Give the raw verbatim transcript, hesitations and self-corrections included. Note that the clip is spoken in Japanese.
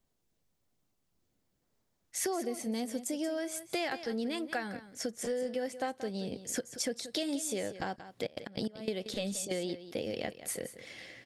そうですね、卒業して、あとにねんかん卒業した後にそ初期研修があって、いわゆる研修医っていうやつ